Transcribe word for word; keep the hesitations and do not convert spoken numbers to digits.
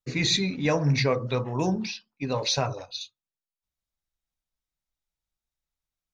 A l'edifici hi ha un joc de volums i d'alçades.